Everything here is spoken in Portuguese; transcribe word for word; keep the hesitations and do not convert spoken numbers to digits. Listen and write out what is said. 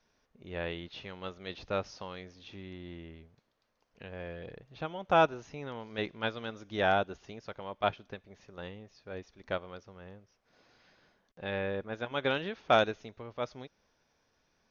E aí tinha umas meditações de é, já montadas assim, numa- mei- mais ou menos guiadas assim, só que é uma parte do tempo em silêncio, aí explicava mais ou menos. É, mas é uma grande falha assim, porque eu faço muito.